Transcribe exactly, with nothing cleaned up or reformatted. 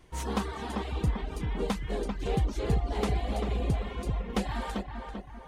Time with the gadget lady.